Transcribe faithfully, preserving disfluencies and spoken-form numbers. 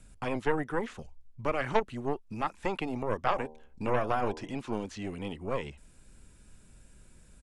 I am very grateful, but I hope you will not think any more about it, nor allow it to influence you in any way.